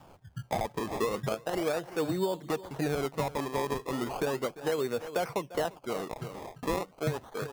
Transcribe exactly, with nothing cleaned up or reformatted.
Good. But anyway, so we will get to here to talk on the road on the show, but today we have a special guest journal.